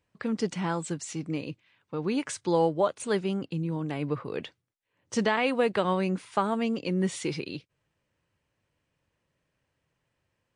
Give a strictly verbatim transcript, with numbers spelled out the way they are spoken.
Welcome to Tales of Sydney, where we explore what's living in your neighbourhood. Today we're going farming in the city.